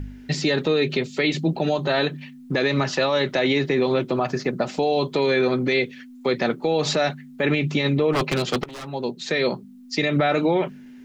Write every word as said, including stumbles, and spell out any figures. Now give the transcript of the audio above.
Es cierto de que Facebook como tal da demasiados detalles de dónde tomaste cierta foto, de dónde fue tal cosa, permitiendo lo que nosotros llamamos doxeo. Sin embargo,